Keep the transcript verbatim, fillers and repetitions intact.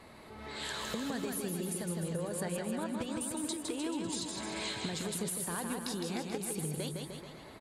Uma descendência numerosa é uma bênção de Deus. Mas você sabe o que é descendente?